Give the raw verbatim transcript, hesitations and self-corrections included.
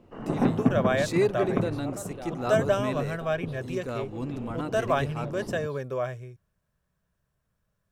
ಒಂದು ರवायत मुताबिक़ उत्तर ॾांहुं वहण वारी नदीअ खे उत्तर वाहिनी बि चयो वेंदो आहे।